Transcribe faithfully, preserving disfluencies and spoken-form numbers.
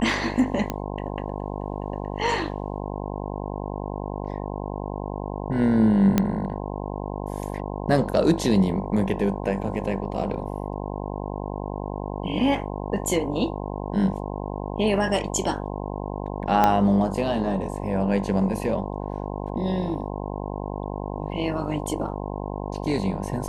うーん。なんか宇宙に向けて訴えかけたいことある？え宇宙にうん。平和が一番。ああ、もう間違いないです。平和が一番ですよ。うん。平和が一番。地球人は戦争